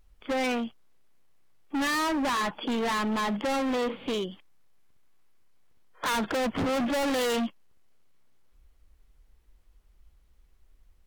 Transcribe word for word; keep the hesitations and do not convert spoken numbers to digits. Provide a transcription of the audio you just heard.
J. Nazatira Majolesi. Agopujole.